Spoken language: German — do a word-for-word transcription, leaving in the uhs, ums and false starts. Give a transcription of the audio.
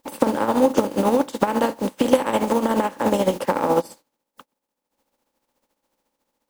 von Armut und Not wanderten viele Einwohner nach Amerika aus.